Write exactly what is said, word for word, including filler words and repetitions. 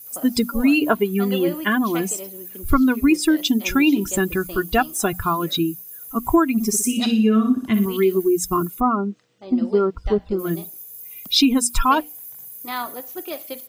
the degree of a Jungian analyst from the Research and Training Center for Depth Psychology, according to C G Jung and Marie-Louise von Franz in Zurich, Switzerland. She has taught... Okay. Now, let's look at